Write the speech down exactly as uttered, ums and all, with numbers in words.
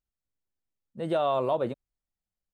那叫老北京。